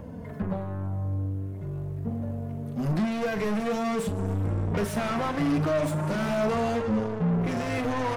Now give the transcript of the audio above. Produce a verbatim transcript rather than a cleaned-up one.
Un día que Dios besaba mi costado y dijo: